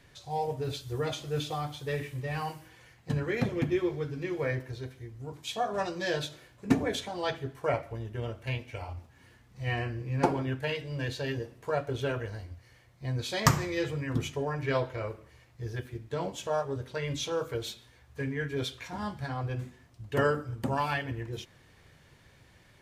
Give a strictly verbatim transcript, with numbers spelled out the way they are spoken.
all of this, the rest of this oxidation down. And the reason we do it with the New Wave, because if you start running this, the New Wave's kind of like your prep when you're doing a paint job. And you know, when you're painting, they say that prep is everything. And the same thing is when you're restoring gel coat, is if you don't start with a clean surface, then you're just compounding dirt and grime, and you're just